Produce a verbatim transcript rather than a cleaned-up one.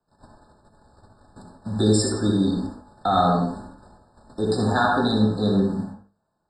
basically, um, it can happen in, in